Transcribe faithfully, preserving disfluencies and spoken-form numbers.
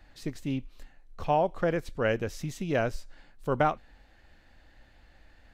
sixty call credit spread, a C C S, for about